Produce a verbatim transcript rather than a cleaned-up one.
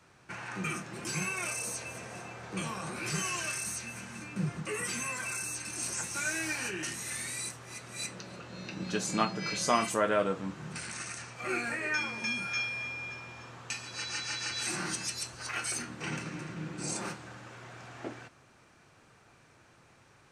Just knocked the croissants right out of him.